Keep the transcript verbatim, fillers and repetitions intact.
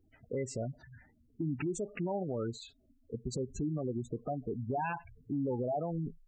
esa. Incluso Clone Wars Episodio tres no le gustó tanto. Ya lograron